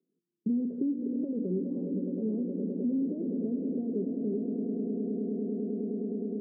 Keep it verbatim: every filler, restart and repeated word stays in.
The increased tourism allows smoother, less staggered pace.